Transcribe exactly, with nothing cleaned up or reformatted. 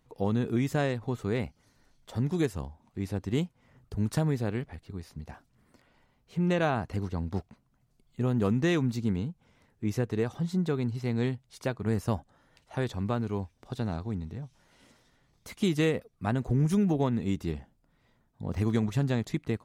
어느 의사의 호소에 전국에서 의사들이 동참 의사를 밝히고 있습니다. 힘내라 대구 경북. 이런 연대의 움직임이 의사들의 헌신적인 희생을 시작으로 해서 사회 전반으로 퍼져나가고 있는데요. 특히 이제 많은 공중보건의들 어, 대구 경북 현장에 투입돼